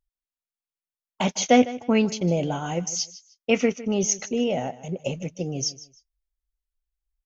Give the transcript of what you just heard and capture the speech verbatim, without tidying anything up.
At that point in their lives, everything is clear and everything is